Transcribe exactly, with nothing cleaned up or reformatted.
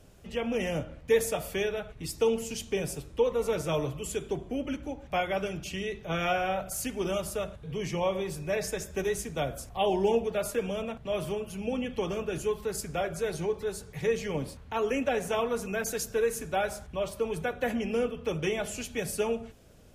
De amanhã, terça-feira, estão suspensas todas as aulas do setor público para garantir a segurança dos jovens nessas três cidades. Ao longo da semana, nós vamos monitorando as outras cidades e as outras regiões. Além das aulas nessas três cidades, nós estamos determinando também a suspensão